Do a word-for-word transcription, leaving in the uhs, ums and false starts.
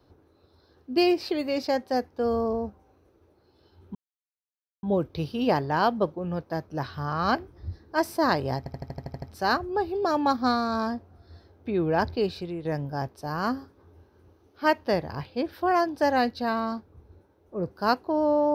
देश विदेशात जातो. मोठेही याला बघून होतात लहान, असा याचा महिमा महान. पिवळा केशरी रंगाचा हा तर आहे फळांचा राजा. ओळखा कोण?